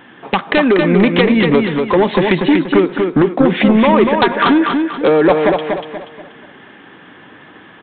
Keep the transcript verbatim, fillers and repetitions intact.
Par quel mécanisme, comment se fait-il que le confinement ait accru euh, leur force?